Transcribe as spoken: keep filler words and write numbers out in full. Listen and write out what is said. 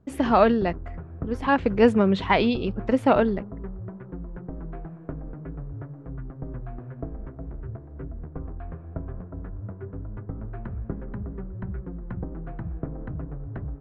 لسه هقول لك. لسه حاجه في الجزمه مش حقيقي، كنت لسه هقول لك.